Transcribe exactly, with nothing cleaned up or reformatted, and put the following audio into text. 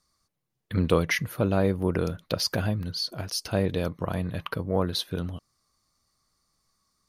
Im deutschen Verleih wurde "Das Geheimnis" als Teil der Brian Edgar Wallace Filmreihe